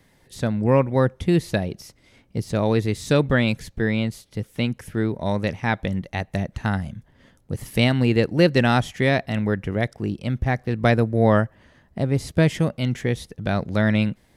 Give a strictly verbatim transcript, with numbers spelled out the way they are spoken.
some World War Two sites. It's always a sobering experience to think through all that happened at that time. With family that lived in Austria and were directly impacted by the war, I have a special interest about learning